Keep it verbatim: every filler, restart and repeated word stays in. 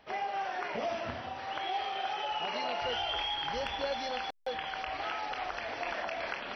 одиннадцать, двести одиннадцать.